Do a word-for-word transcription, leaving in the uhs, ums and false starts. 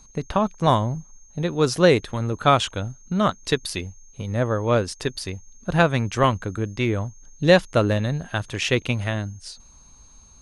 They talked long, and it was late when Lukashka, not tipsy, he never was tipsy, but having drunk a good deal, left Olenin after shaking hands.